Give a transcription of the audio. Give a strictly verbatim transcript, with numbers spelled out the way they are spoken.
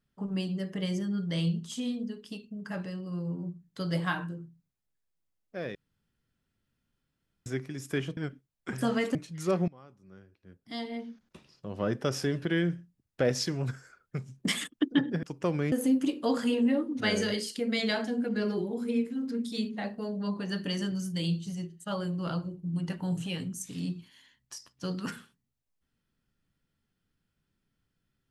comida presa no dente do que com o cabelo todo errado. É, dizer que ele esteja Só vai ter. totalmente desarrumado, né? Ele É, só vai estar sempre péssimo, né? tá Totalmente. sempre horrível, mas eu É, acho que é melhor ter um cabelo horrível do que estar com alguma coisa presa nos dentes e falando algo com muita confiança e t- todo